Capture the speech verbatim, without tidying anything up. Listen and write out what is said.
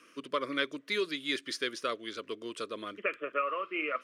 του Παναθηναϊκού, τι οδηγίες πιστεύεις θα άκουγες από τον coach Αταμάν? Κοίταξε, θεωρώ ότι